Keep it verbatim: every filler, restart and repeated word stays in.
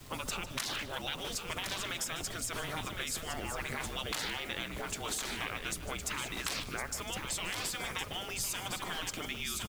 on the top four levels, but that doesn't make sense considering how the base form already has level nine, and we're to assume that at this point ten is the maximum. So I'm assuming that only some of the cards can be used